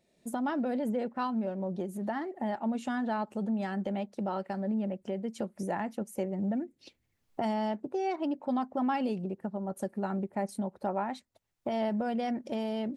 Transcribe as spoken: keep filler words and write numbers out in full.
zaman böyle zevk almıyorum o geziden. Ee, ama şu an rahatladım yani demek ki Balkanların yemekleri de çok güzel, çok sevindim. Ee, bir de hani konaklamayla ilgili kafama takılan birkaç nokta var. Ee, böyle e,